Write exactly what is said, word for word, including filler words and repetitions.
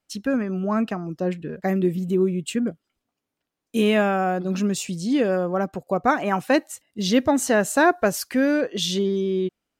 petit peu, mais moins qu'un montage de, quand même de vidéos YouTube. Et euh, donc, je me suis dit, euh, voilà, pourquoi pas. Et en fait, j'ai pensé à ça parce que j'ai